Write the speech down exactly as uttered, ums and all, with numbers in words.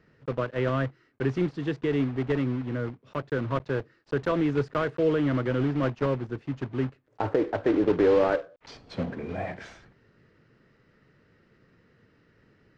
about A I, but it seems to just getting be getting you know hotter and hotter. So tell me, is the sky falling? Am I going to lose my job? Is the future bleak? I think I think it'll be all right. So relax.